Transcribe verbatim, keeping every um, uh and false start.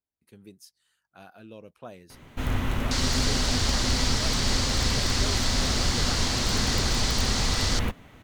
convince uh, a lot of players.